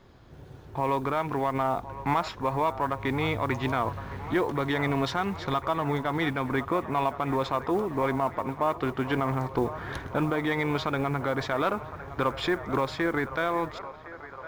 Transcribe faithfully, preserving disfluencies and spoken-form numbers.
hologram berwarna emas bahwa produk ini original. Yuk, bagi yang ingin memesan, silakan hubungi kami di nomor berikut nol delapan dua satu dua lima empat empat tujuh tujuh enam satu. Dan bagi yang ingin memesan dengan harga reseller, dropship, grosir, retail,